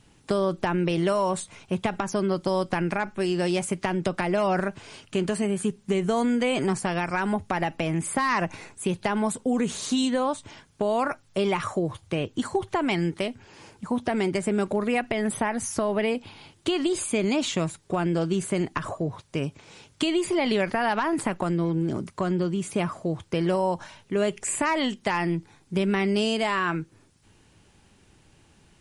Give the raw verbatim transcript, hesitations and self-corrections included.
todo tan veloz, está pasando todo tan rápido y hace tanto calor, que entonces decís, ¿de dónde nos agarramos para pensar si estamos urgidos por el ajuste? Y justamente, justamente se me ocurría pensar sobre qué dicen ellos cuando dicen ajuste. ¿Qué dice La Libertad Avanza cuando, cuando dice ajuste? Lo, lo exaltan de manera